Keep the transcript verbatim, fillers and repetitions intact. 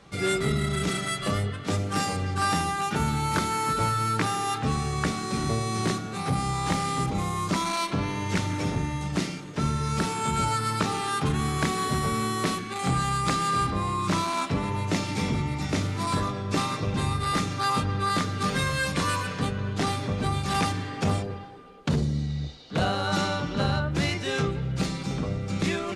Love, love me do. You